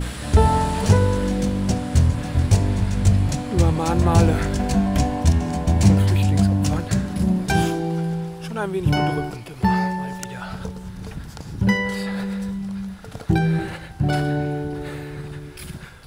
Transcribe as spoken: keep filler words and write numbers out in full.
Über Mahnmale von Flüchtlingsopfern. Schon ein wenig bedrückend immer, mal wieder.